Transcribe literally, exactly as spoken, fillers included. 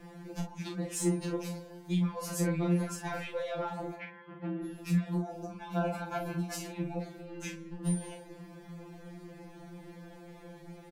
En el centro, y vamos a hacer bandas arriba y abajo, como una barra al extremo.